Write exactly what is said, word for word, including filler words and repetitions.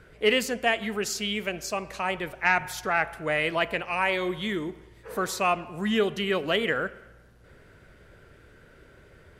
It isn't that you receive in some kind of abstract way, like an I O U for some real deal later.